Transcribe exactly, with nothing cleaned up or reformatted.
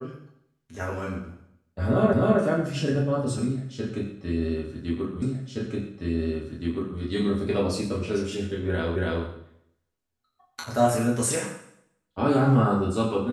دي حاجة مهمة. هنعرف هنعرف يا عم في شركات معاها تصاريح، شركة فيديوجرافي شركة فيديوجر- فيديوجرافي كده بسيطة، مش لازم شركة كبيرة أوي كبيرة أوي. هتعرف تجيب التصريح؟ اه يا عم هتتظبط.